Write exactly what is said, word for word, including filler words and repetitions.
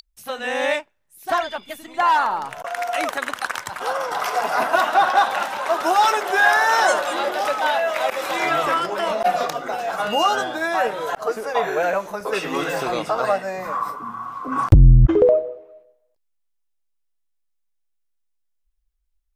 시선을 사로잡겠습니다. 에이 잠깐만. 아, 뭐 하는데? 뭐 하는데? 컨셉이 뭐야 형 컨셉이? 잠깐만해.